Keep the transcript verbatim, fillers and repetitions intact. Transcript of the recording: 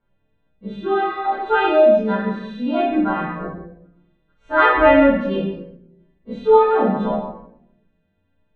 Nsuo no nso ayɛ gyina nsusuiɛ bi baako. Saa berɛ no deɛ, nsuo no ntɔ.